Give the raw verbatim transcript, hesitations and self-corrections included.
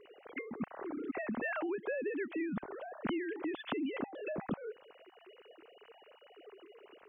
And now with that interview, here is King.